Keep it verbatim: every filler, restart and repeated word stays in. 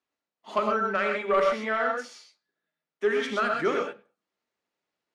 one hundred ninety rushing yards. They're just not good.